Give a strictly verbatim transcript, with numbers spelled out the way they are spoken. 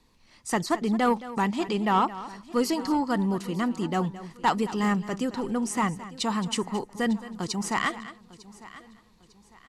Sản xuất đến đâu, bán hết đến đó, với doanh thu gần một phẩy năm tỷ đồng, tạo việc làm và tiêu thụ nông sản cho hàng chục hộ dân ở trong xã.